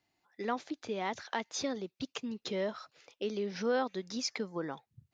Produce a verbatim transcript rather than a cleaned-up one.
L'amphithéâtre attire les pique-niqueurs et les joueurs de disques volants.